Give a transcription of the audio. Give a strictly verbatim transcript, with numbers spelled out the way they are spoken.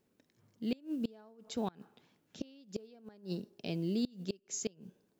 Lim Biow Chuan, K Jayamani and Lee Gek Seng